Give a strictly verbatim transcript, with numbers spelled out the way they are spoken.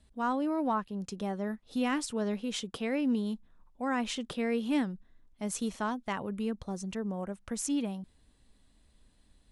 While we were walking together, he asked whether he should carry me or I should carry him, as he thought that would be a pleasanter mode of proceeding.